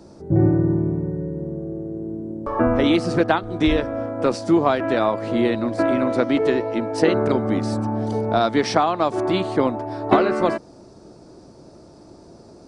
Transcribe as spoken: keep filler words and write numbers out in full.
Herr Jesus, wir danken dir, dass du heute auch hier in, uns, in unserer Mitte im Zentrum bist. Wir schauen auf dich und alles, was